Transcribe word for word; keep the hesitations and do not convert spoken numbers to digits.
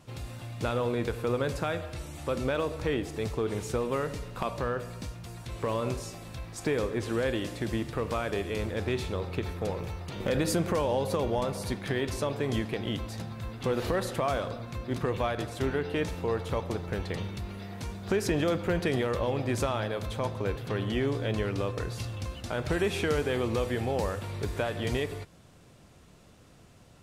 Not only the filament type, but metal paste including silver, copper, bronze, steel is ready to be provided in additional kit form. Edison Pro also wants to create something you can eat. For the first trial, we provide extruder kit for chocolate printing. Please enjoy printing your own design of chocolate for you and your lovers. I'm pretty sure they will love you more with that unique